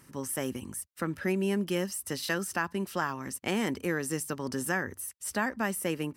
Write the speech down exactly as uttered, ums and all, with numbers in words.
savings. From premium gifts to show-stopping flowers and irresistible desserts, start by saving